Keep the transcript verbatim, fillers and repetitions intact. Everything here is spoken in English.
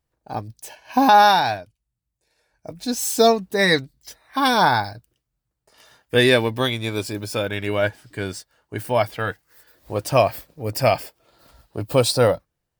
I'm tired. I'm just so damn tired. But yeah, we're bringing you this episode anyway because we fight through. We're tough. We're tough. We push through it.